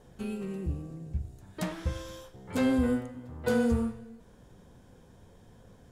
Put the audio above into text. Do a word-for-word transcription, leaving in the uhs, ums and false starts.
Ooh, ooh.